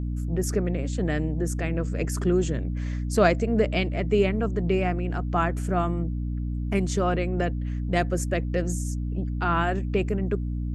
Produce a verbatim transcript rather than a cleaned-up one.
discrimination and this kind of exclusion. So I think the end, at the end of the day, I mean, apart from ensuring that their perspectives are taken into